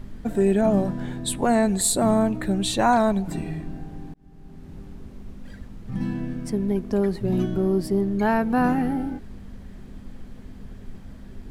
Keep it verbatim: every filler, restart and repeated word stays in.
Of it all is when the sun comes shining through, to make those rainbows in my mind.